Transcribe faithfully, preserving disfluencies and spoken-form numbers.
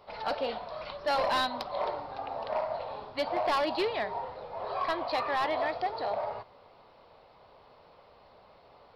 Okay, so um, this is Sally Junior Come check her out at North Central.